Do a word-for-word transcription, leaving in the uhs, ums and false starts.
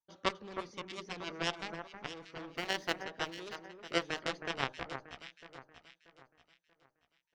Els pocs municipis de Navarra amb fronteres sense permís des d'aquesta data.